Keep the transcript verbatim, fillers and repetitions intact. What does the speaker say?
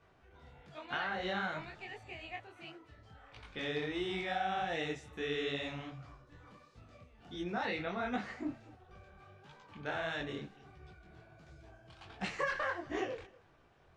¿Cómo, ah, ya. ¿Cómo quieres que diga tu zinc? Que diga, este... Inari nomás, ¿no? Dale.